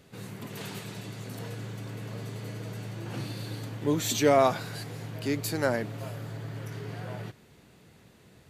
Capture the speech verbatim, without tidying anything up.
Moose Jaw gig tonight.